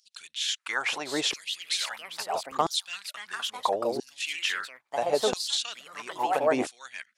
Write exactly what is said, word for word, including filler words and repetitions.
could scarcely restrain himself from the prospect of this golden future that had so suddenly opened before him.